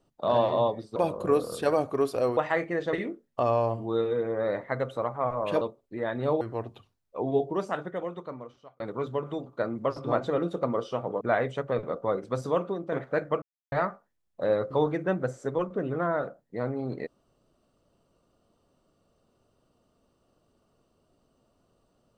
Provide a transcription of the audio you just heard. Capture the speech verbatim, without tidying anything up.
اه اه بالظبط. شبه كروس، شبه كروس قوي. وحاجه كده شبيه. اه. وحاجه بصراحه شبه طب يعني هو. برضه. وكروس على فكره برضو كان مرشح، يعني كروس برضو كان برضو مع بالظبط. تشابي الونسو كان مرشحه برضو لعيب شكله يبقى كويس، بس برضو انت محتاج برضو دفاع آه، قوي جدا، بس برضو اللي انا يعني